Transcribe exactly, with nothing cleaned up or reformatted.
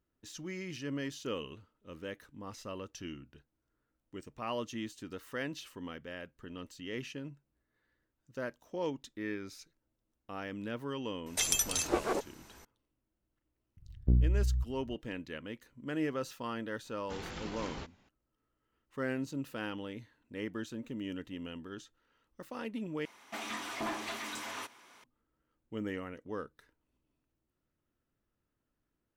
Suis jamais seul avec ma solitude. With apologies to the French for my bad pronunciation, that quote is, I am never alone with my solitude. In this global pandemic, many of us find ourselves alone. Friends and family, neighbors and community members are finding ways when they aren't at work.